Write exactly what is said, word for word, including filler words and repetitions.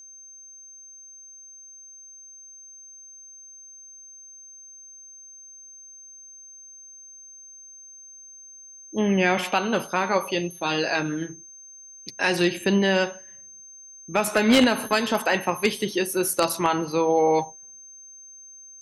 Mm, Ja, spannende Frage auf jeden Fall. Ähm, also ich finde, was bei mir in der Freundschaft einfach wichtig ist, ist, dass man so